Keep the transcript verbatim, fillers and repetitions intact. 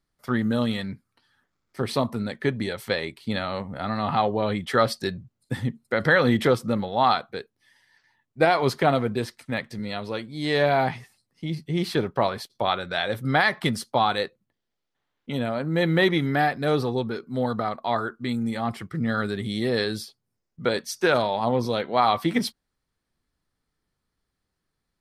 three million for something that could be a fake. You know, I don't know how well he trusted. Apparently he trusted them a lot, but that was kind of a disconnect to me. I was like, yeah, he, he should have probably spotted that. If Matt can spot it, you know, and maybe Matt knows a little bit more about art, being the entrepreneur that he is, but still I was like, wow, if he can